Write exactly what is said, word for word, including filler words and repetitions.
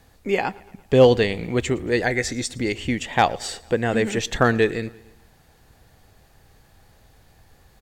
yeah building, which I guess it used to be a huge house, but now they've mm-hmm. just turned it in